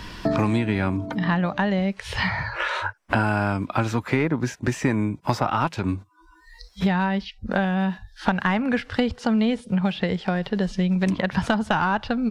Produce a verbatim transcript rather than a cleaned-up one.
Hallo Miriam. Hallo Alex. Ähm, alles okay? Du bist ein bisschen außer Atem. Ja, ich äh, von einem Gespräch zum nächsten husche ich heute, deswegen bin ich etwas außer Atem.